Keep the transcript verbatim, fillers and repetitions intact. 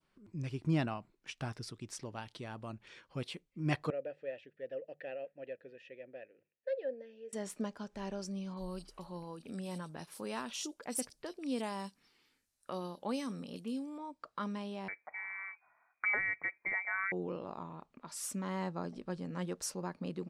nekik milyen a státuszuk itt Szlovákiában, hogy mekkora a befolyásuk például akár a magyar közösségen belül? Nagyon nehéz ezt meghatározni, hogy, hogy milyen a befolyásuk. Ezek többnyire ö, olyan médiumok, amelyek a, a es em e, vagy, vagy a nagyobb szlovák médium